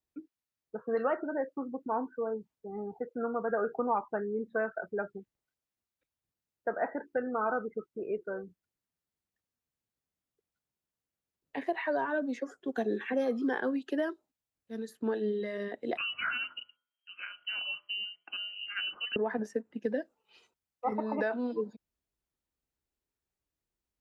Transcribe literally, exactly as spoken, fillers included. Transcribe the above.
بس دلوقتي بدأت تضبط معاهم شوية، يعني باحس إن هُم بدأوا يكونوا عقلانيين شوية في أفلامهم. طب آخر فيلم عربي شُفتيه إيه طيب؟ آخر حاجة عربي شُفته كان حاجة قديمة أوي كده، كان اسمه ال ال واحدة سِت كده، كان دمه